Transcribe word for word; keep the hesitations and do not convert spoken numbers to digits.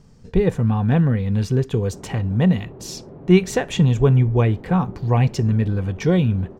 appear from our memory in as little as ten minutes. The exception is when you wake up right in the middle of a dream.